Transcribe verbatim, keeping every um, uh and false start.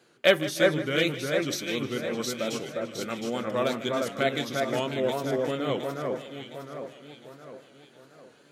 Every single day, just a little bit more special. The number one product in this package is Lawnmower four point oh.